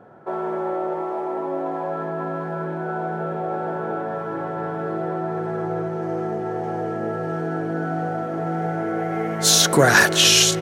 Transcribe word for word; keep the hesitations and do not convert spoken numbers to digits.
Scratch.